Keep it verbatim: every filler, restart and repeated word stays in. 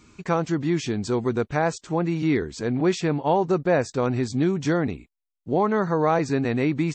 contributions over the past twenty years and wish him all the best on his new journey. Warner Horizon and A B